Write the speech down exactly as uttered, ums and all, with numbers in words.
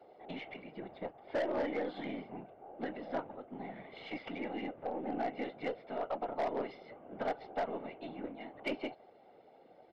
И впереди у тебя целая жизнь. Но беззаботное, счастливое и полное надежд детство оборвалось двадцать второго июня тысяча